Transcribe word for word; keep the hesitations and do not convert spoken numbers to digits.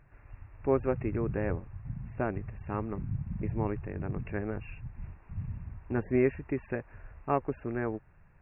pozvati ljude, evo, stanite sa mnom, izmolite jedan očenaš, nasmiješiti se, ako su ne u